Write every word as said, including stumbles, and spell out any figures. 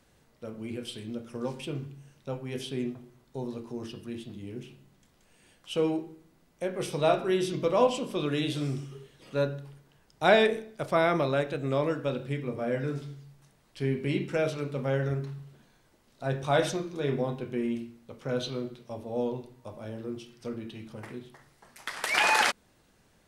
that we have seen, the corruption that we have seen over the course of recent years. So it was for that reason, but also for the reason that I, if I am elected and honoured by the people of Ireland to be President of Ireland, I passionately want to be the President of all of Ireland's thirty-two counties.